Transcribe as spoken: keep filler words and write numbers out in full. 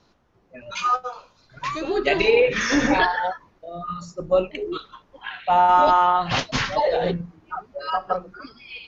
Jadi uh, sebelum kita